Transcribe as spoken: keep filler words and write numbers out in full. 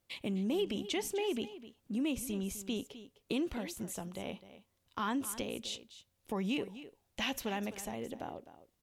And maybe, just maybe, you may see me speak in person someday, on stage, for you. That's what I'm excited about.